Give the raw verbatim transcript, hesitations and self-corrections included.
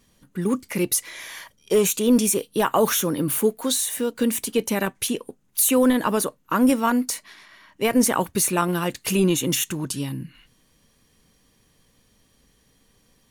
Blutkrebs. Stehen diese ja auch schon im Fokus für künftige Therapieoptionen, aber so angewandt werden sie auch bislang halt klinisch in Studien.